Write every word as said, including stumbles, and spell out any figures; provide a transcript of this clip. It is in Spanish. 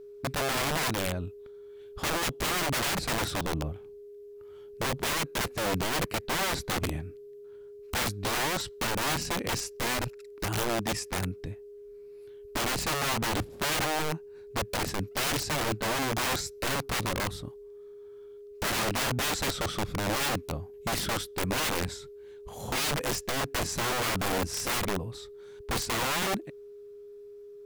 talado ideal. Job no puede enterarse de su dolor. No puede pretender que todo está bien, pues Dios parece estar tan distante. Parece no haber forma de presentarse ante un Dios tan poderoso para dar voz a su sufrimiento y sus temores. Job está empezando a vencerlos, pues aún